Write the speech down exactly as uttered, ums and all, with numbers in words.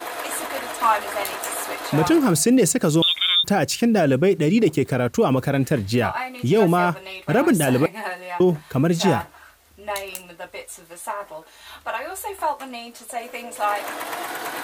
Mutum hamsin ne suka zo ta a cikin ɗalibai ɗari da ke karatu a makarantar jiya. Yau ma rabin ɗalibai zo kamar jiya.